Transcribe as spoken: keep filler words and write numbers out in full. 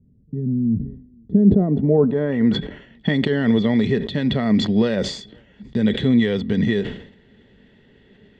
In ten times more games, Hank Aaron was only hit ten times less than Acuna has been hit